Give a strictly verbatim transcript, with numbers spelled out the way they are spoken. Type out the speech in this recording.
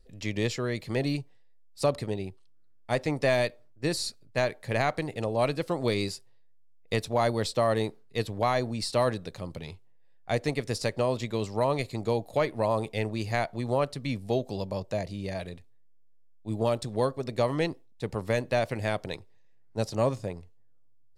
Judiciary Committee, Subcommittee. I think that this that could happen in a lot of different ways. It's why we're starting. It's why we started the company. I think if this technology goes wrong, it can go quite wrong, and we have we want to be vocal about that, he added. We want to work with the government to prevent that from happening. And that's another thing.